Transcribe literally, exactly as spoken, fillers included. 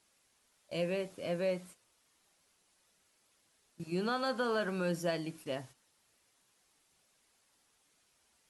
Evet, evet. Yunan adaları mı özellikle?